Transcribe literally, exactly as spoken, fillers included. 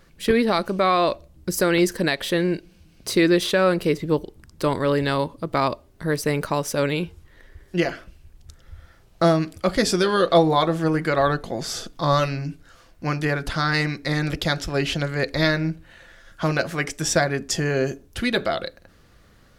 Should we talk about Sony's connection to the show in case people don't really know about her saying call Sony? Yeah. Um, okay, so there were a lot of really good articles on One Day at a Time and the cancellation of it and how Netflix decided to tweet about it.